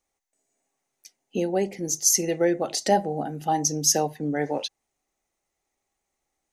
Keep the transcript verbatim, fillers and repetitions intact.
He awakens to see the robot devil and finds himself in robot.